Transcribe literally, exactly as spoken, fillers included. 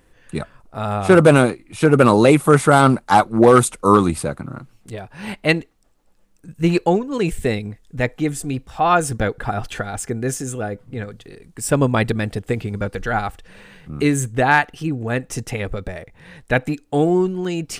Yeah. Uh, should have been a should have been a late first round, at worst early second round. Yeah. And the only thing that gives me pause about Kyle Trask, and this is like, you know, some of my demented thinking about the draft, mm. is that he went to Tampa Bay. That the only